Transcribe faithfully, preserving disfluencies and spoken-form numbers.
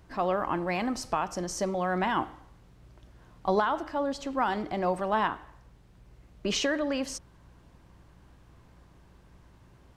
color on random spots in a similar amount. Allow the colors to run and overlap. Be sure to leave